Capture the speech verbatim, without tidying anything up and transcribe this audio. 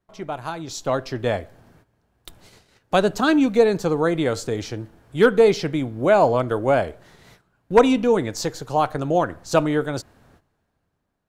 To you about how you start your day. By the time you get into the radio station, your day should be well underway. What are you doing at six o'clock in the morning? Some of you are going to